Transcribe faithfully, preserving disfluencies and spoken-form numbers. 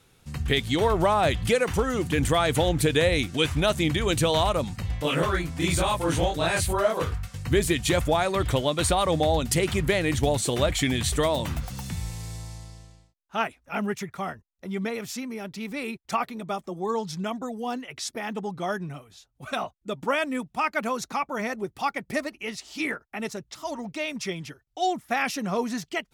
Pick your ride, get approved, and drive home today with nothing due until autumn. But hurry, these offers won't last forever. Visit Jeff Weiler Columbus Auto Mall and take advantage while selection is strong. Hi, I'm Richard Karn, and you may have seen me on T V talking about the world's number one expandable garden hose. Well, the brand new Pocket Hose Copperhead with Pocket Pivot is here, and it's a total game changer. Old-fashioned hoses get